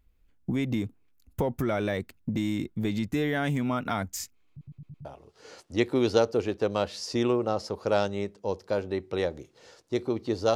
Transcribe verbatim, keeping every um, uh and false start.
wey dey popular like the Vegetarian Human Act. Děkuji za to, že ty máš sílu nás ochránit od každej pliagy. Děkuji ti za